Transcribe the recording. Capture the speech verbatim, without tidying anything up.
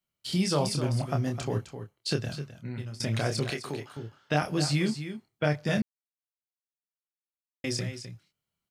he's also he's been also a mentor, mentor to them, to them. Mm-hmm. You know, saying, guys, okay, guys, cool. okay, cool. That was, that you, was you back then. Amazing. Amazing.